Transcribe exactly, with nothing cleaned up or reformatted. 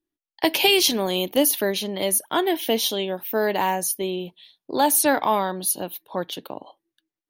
Occasionally, this version is unofficially referred as the "Lesser Arms of Portugal".